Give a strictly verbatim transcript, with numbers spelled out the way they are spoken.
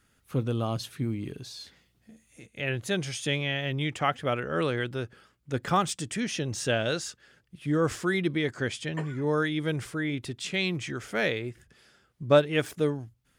for the last few years. And it's interesting, and you talked about it earlier, the, the Constitution says you're free to be a Christian, you're even free to change your faith, but if the